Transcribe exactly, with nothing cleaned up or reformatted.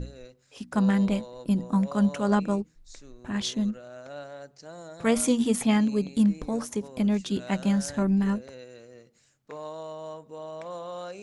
he commanded in uncontrollable passion, pressing his hand with impulsive energy against her mouth.